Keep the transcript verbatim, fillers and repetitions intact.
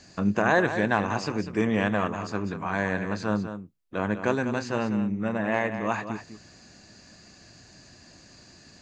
انت عارف يعني على حسب الدنيا يعني، على حسب اللي معايا يعني. مثلا لو هنتكلم مثلا ان انا قاعد لوحدي،